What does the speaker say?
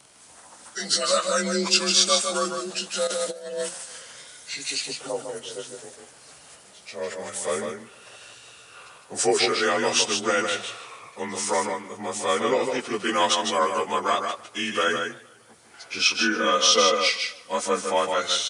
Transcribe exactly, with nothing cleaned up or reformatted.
things like that, rainwater and stuff, road water. She's just was cold next to charge my phone. Unfortunately, I lost the red on the front of my phone. A lot of people have been asking where I got my wrap. eBay. Just do a search iPhone five S